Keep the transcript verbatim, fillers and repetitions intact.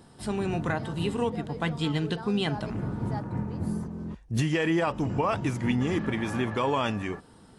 моему брату в Европе по поддельным документам. Диярия Туба из Гвинеи привезли в Голландию.